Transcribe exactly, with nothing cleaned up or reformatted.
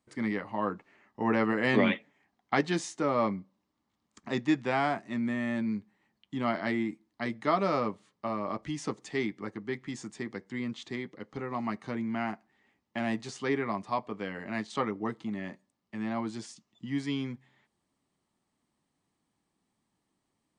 it's going to get hard or whatever. And right. I just, um, I did that. And then, you know, I, I got a, a piece of tape, like a big piece of tape, like three inch tape. I put it on my cutting mat and I just laid it on top of there and I started working it. And then I was just using